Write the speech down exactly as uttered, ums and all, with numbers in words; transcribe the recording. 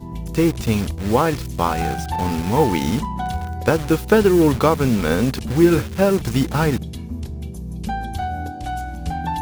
stating wildfires on Maui that the federal government will help the island.